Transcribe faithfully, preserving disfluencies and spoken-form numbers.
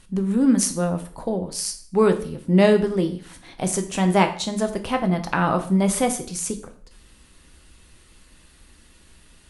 The rumors were, of course, worthy of no belief, as the transactions of the cabinet are of necessity secret.